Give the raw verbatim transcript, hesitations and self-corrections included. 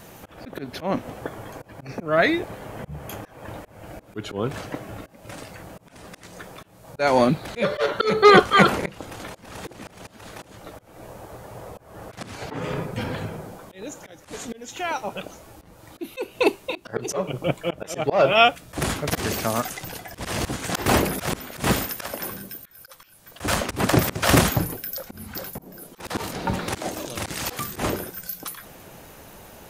It's a good song. Right? Which one? That one. Hey, this guy's pissing in his chalice. I heard something. I see blood. That's a good taunt.